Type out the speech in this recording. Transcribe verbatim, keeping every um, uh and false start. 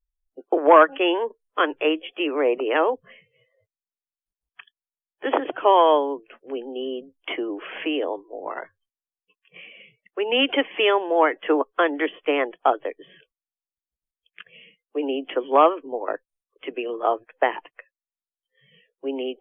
working on H D radio. This is called We Need to Feel More. We need to feel more to understand others. We need to love more to be loved back. We need